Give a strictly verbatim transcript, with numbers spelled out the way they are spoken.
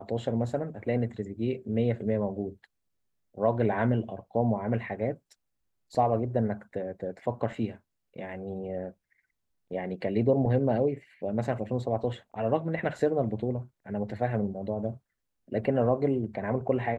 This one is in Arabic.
تسعتاشر مثلا هتلاقي ان تريزيجيه مية في المية موجود. الراجل عامل ارقام وعامل حاجات صعبه جدا انك ت- ت- تفكر فيها. يعني يعني كان ليه دور مهم قوي في مثلا في ألفين وسبعتاشر، على الرغم ان احنا خسرنا البطوله، انا متفهم الموضوع ده، لكن الراجل كان عامل كل حاجه.